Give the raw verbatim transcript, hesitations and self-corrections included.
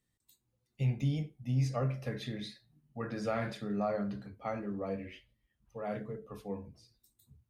Indeed, these architectures were designed to rely on the compiler writers for adequate performance.